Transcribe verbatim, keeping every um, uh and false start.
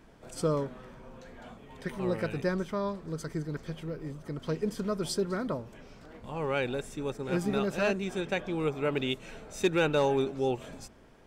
So, taking a look right. at the damage file, looks like he's going to pitch. He's going to play into another Sid Randall. All right, let's see what's going to happen now. And he's attacking with Remedy. Sid Randall will, will